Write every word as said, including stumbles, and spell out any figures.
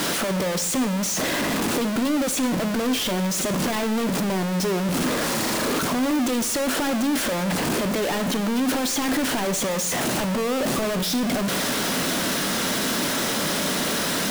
for their sins, they bring the same oblations that private men do. Only they so far differ that they are to bring for sacrifices a bull or a kid of